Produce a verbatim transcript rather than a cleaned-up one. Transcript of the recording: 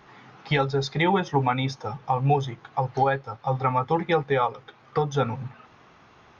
Qui els escriu és l'humanista, el músic, el poeta, el dramaturg i el teòleg, tots en un.